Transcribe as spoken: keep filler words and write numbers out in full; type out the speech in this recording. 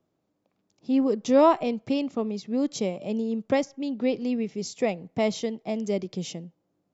he would draw and paint from his wheelchair and he impressed me greatly with his strength passion and dedication